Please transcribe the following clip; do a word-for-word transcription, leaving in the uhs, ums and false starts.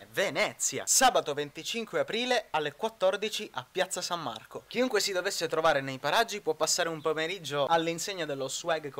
Venezia, sabato venticinque aprile alle quattordici a Piazza San Marco. Chiunque si dovesse trovare nei paraggi può passare un pomeriggio all'insegna dello swag